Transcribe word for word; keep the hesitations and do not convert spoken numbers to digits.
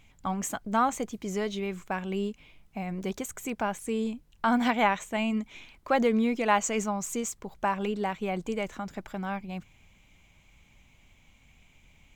Donc, dans cet épisode, je vais vous parler euh, de qu'est-ce qui s'est passé en arrière-scène. Quoi de mieux que la saison six pour parler de la réalité d'être entrepreneur?